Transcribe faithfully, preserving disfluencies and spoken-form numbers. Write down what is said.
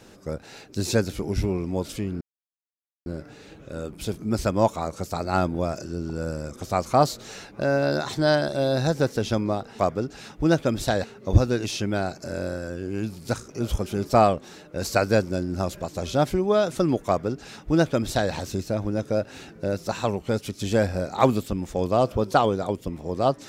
تنستهدف الأجور الموظفين مثل مواقع القطاع العام والقطاع الخاص. احنا هذا التجمع قابل هناك مساحة او هذا الاجتماع يدخل في اطار استعدادنا لنهار سبعة عشر جانفي، وفي المقابل هناك مساحة حثيثة، هناك تحركات في اتجاه عودة المفاوضات والدعوة الى عودة المفاوضات.